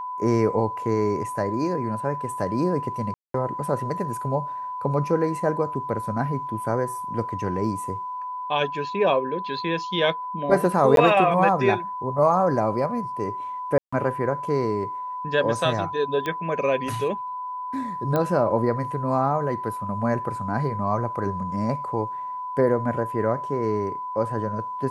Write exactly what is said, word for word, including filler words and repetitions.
eh, o que está herido y uno sabe que está herido y que tiene que llevarlo. O sea, ¿sí me entiendes? Como, como yo le hice algo a tu personaje y tú sabes lo que yo le hice. Ah, yo sí hablo, yo sí decía Pues, o como, sea, obviamente ¡guau! uno Metí el... habla, uno habla, obviamente, pero me refiero a que, Ya me o estaba sea, sintiendo yo como el rarito. no, o sea, obviamente uno habla y pues uno mueve el personaje y uno habla por el muñeco, pero me refiero a que, o sea, yo no te